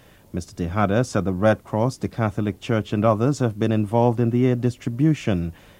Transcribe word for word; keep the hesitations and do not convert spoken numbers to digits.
Mister Tejada said the Red Cross, the Catholic Church and others have been involved in the aid distribution.